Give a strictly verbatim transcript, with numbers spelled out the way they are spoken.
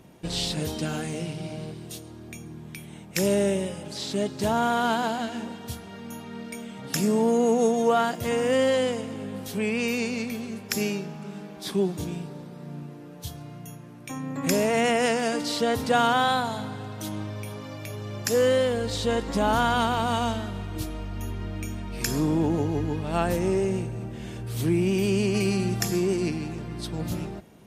El Shaddai, El Shaddai, you are everything to me. El Shaddai, El Shaddai, you are everything to me.